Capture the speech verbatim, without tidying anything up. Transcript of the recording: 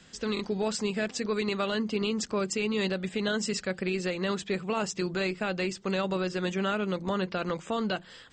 Predstavnik u Bosni i Hercegovini Valentin Incko ocenio je da bi financijska kriza i neuspjeh vlasti u B i H da ispune obaveze Međunarodnog monetarnog fonda